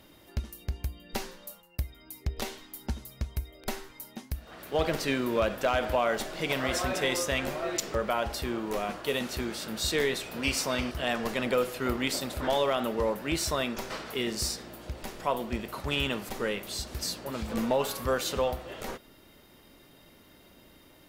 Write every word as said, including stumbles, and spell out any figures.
Welcome to uh, Dive Bar's Pig and Riesling tasting. We're about to uh, get into some serious Riesling, and we're going to go through Rieslings from all around the world. Riesling is probably the queen of grapes. It's one of the most versatile.